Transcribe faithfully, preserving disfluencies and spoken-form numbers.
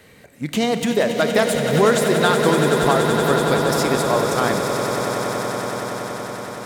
You can't do that. Like, that's worse than not going to the park in the first place. I see this all the time.